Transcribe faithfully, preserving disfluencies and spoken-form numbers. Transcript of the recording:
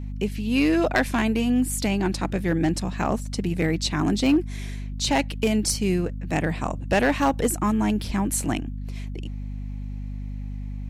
If you are finding staying on top of your mental health to be very challenging, check into BetterHelp. BetterHelp is online counseling. The